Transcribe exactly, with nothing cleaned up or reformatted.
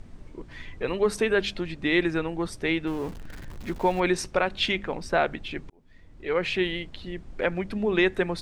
Eu não gostei da atitude deles, eu não gostei do de como eles praticam, sabe? Tipo, eu achei que é muito muleta emocional